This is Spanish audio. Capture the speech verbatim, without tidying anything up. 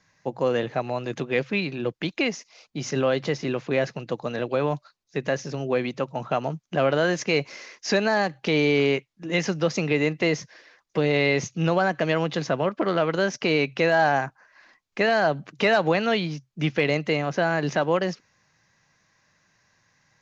poco del jamón de tu jefe y lo piques y se lo eches y lo frías junto con el huevo. Si te haces un huevito con jamón. La verdad es que suena que esos dos ingredientes pues no van a cambiar mucho el sabor, pero la verdad es que queda, queda, queda bueno y diferente. O sea, el sabor es